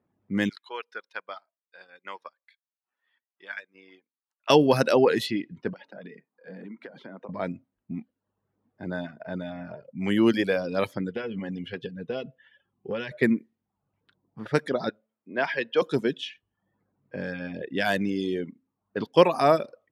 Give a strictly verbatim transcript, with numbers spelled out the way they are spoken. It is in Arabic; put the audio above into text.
من الكورتر تبع نوفاك. يعني أول هذا أول شيء انتبهت عليه، يمكن عشان طبعا أنا أنا ميولي لرفع الندال بما إني مشجع ندال، ولكن بفكر على ناحية جوكوفيتش يعني القرعة